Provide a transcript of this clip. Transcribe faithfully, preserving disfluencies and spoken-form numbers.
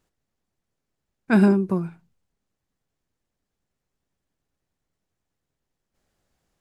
Aham, boa.